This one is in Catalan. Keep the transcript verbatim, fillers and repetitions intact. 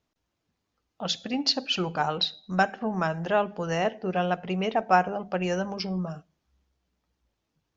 Els prínceps locals van romandre al poder durant la primera part del període musulmà.